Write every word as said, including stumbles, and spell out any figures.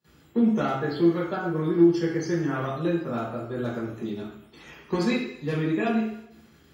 puntate sul rettangolo di luce che segnava l'entrata della cantina. Così gli americani